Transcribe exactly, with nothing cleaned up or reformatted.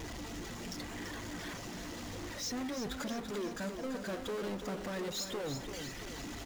Салют, крабы, какой, которые попали в стол?